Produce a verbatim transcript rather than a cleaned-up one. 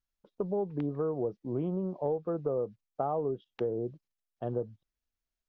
Constable Beaver was leaning over the balustrade and observed.